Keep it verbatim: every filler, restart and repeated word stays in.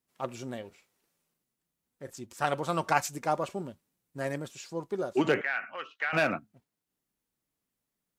από τους νέους. Έτσι, θα είναι πώς να είναι ο Κάτσιντι κάπου, ας πούμε. Να είναι μέσα στους Four Pillars. Ούτε καν, όχι, κανένα.